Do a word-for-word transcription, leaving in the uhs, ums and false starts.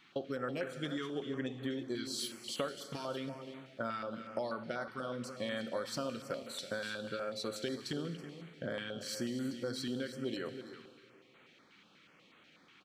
In our next video, what we're going to do is start spotting um, our backgrounds and our sound effects. And uh, so stay tuned and see you, uh, see you next video.